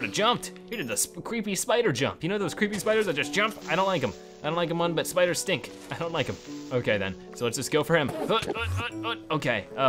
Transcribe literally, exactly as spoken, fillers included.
Jumped. He did the sp creepy spider jump. You know those creepy spiders that just jump? I don't like them. I don't like them one, but spiders stink. I don't like them. Okay then, so let's just go for him. Okay. Uh,